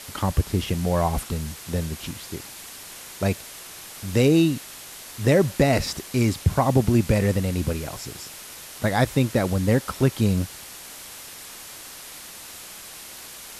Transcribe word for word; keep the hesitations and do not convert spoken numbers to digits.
competition more often than the Chiefs do. Like, they, their best is probably better than anybody else's. Like, I think that when they're clicking,